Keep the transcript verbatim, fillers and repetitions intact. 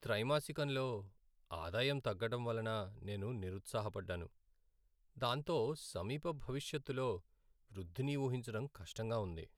త్రైమాసికంలో ఆదాయం తగ్గడం వలన నేను నిరుత్సాహపడ్డాను, దాంతో సమీప భవిష్యత్తులో వృద్ధిని ఊహించడం కష్టంగా ఉంది.